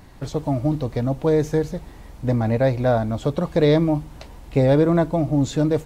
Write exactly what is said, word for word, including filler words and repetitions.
esfuerzo conjunto que no puede hacerse de manera aislada. Nosotros creemos que debe haber una conjunción de